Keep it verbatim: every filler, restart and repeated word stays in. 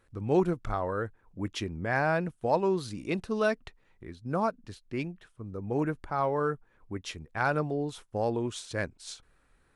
The motive power, which in man follows the intellect, is not distinct from the motive power which in animals follows sense.